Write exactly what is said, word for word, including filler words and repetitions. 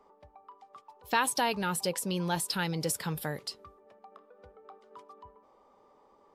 Fast diagnostics mean less time and discomfort.